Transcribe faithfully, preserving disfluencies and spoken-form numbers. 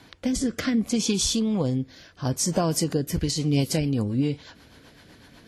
但是看这些新闻，好知道这个，特别是在纽约，